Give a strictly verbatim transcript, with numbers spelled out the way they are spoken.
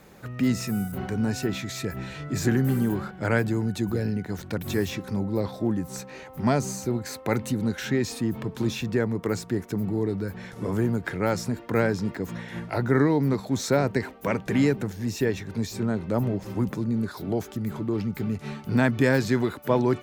песен, доносящихся из алюминиевых радиоматюгальников, торчащих на углах улиц, массовых спортивных шествий по площадям и проспектам города во время красных праздников, огромных усатых портретов, висящих на стенах домов, выполненных ловкими художниками на бязевых полотнах,